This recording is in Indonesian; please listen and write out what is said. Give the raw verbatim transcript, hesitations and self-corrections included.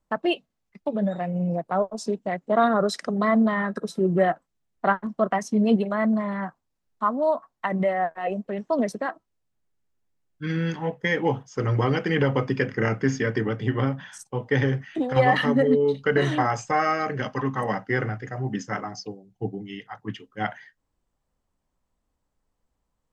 Tapi aku beneran nggak tahu sih kira-kira harus kemana, terus juga transportasinya gimana. Kamu ada info-info nggak sih Kak? Hmm, oke. Wah, senang banget ini dapat tiket gratis ya tiba-tiba. Oke, kalau Iya. kamu ke Denpasar, nggak perlu khawatir, nanti kamu bisa langsung hubungi aku juga.